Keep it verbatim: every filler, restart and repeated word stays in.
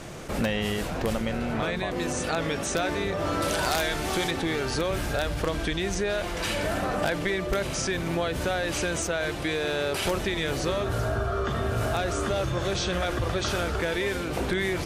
ในทัวร์นาเมนต์ My name is Ahmed Sadi. I am twenty-two years old. I am from Tunisia. I've been practicing Muay Thai since I'm fourteen years old. I started professional my professional career two years